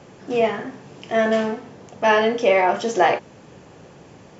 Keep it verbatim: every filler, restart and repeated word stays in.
Yeah, I know. But I didn't care. I was just like,